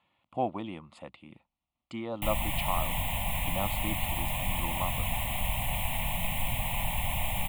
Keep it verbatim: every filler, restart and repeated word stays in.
"Poor William," said he. "Dear, lovely child, he now sleeps with his angel mother."